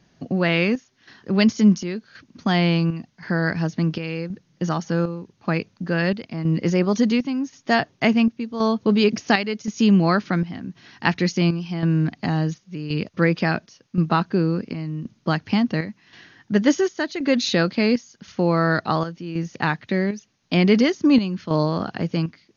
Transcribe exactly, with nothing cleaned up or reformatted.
ways. Winston Duke, playing her husband Gabe, is also quite good and is able to do things that I think people will be excited to see more from him after seeing him as the breakout M'Baku in Black Panther. But this is such a good showcase for all of these actors, and it is meaningful, I think,